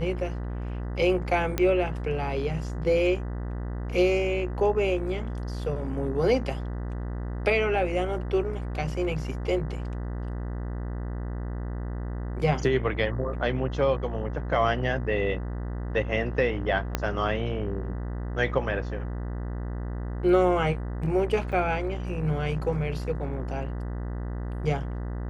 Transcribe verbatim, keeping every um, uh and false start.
En cambio, las playas de eh, Coveñas son muy bonitas, pero la vida nocturna es casi inexistente. Ya. Sí, porque hay, mu- hay mucho, como muchas cabañas de, de gente y ya, o sea, no hay, no hay comercio. No hay muchas cabañas y no hay comercio como tal. Ya.